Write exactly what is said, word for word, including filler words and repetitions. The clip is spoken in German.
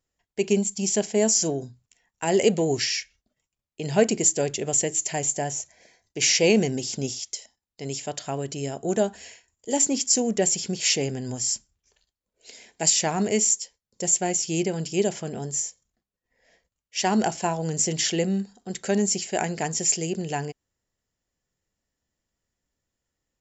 beginnt dieser Vers so: Al-Ebosh. In heutiges Deutsch übersetzt heißt das: Beschäme mich nicht, denn ich vertraue dir. Oder lass nicht zu, dass ich mich schämen muss. Was Scham ist, das weiß jede und jeder von uns. Schamerfahrungen sind schlimm und können sich für ein ganzes Leben lang